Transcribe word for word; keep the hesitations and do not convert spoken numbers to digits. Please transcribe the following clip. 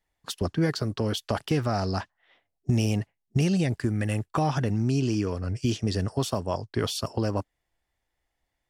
kaksituhattayhdeksäntoista keväällä, niin neljänkymmenenkahden miljoonan ihmisen osavaltiossa oleva